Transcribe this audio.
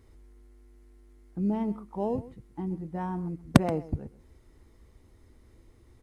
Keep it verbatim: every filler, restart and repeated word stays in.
A mink coat and a diamond bracelet.